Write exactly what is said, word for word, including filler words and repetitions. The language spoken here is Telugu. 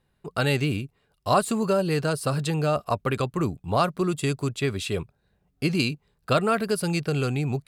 అనేది ఆసువుగా లేదా సహజంగా అప్పటికప్పుడు మార్పులు చేకూర్చే విషయం, ఇది కర్ణాటక సంగీతంలోని ముఖ్య.